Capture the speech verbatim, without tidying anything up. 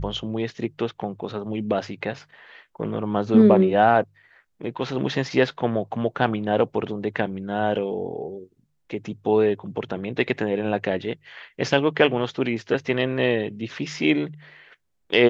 Japón son muy estrictos con cosas muy básicas, con normas de Mm, urbanidad, eh, cosas muy sencillas como cómo caminar o por dónde caminar o qué tipo de comportamiento hay que tener en la calle. Es algo que algunos turistas tienen eh, difícil